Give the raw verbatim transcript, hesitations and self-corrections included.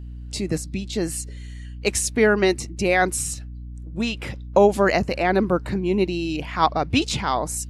to this Beaches Experiment Dance Week over at the Annenberg Community Ho- uh, Beach House